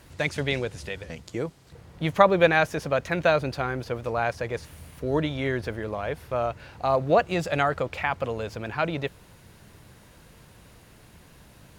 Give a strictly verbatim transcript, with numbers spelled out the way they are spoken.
Thanks for being with us, David. Thank you. You've probably been asked this about ten thousand times over the last, I guess, forty years of your life. Uh, uh, what is anarcho-capitalism, and how do you